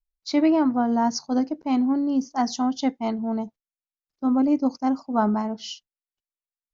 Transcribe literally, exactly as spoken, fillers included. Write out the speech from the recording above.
چه بگم والا از خدا که پنهون نیست. از شما چه پنهونه؟ دنبال یه دختر خوبم براش.